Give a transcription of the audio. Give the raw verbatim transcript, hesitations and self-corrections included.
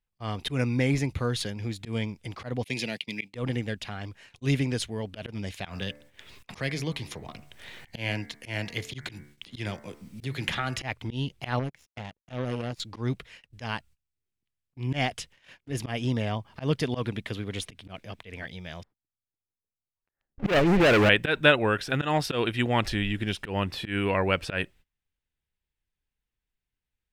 um, to an amazing person who's doing incredible things in our community, donating their time, leaving this world better than they found it. Craig is looking for one. And and if you can, you know, you can contact me, Alex, at L A S group dot net is my email. I looked at Logan because we were just thinking about updating our emails. Yeah, you got it right. That that works. And then also, if you want to, you can just go onto our website.